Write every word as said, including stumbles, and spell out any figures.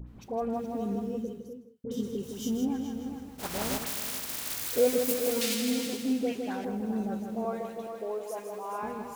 Con quindi di vicina, ele ficou lindo e deitado numa folha de coisa mais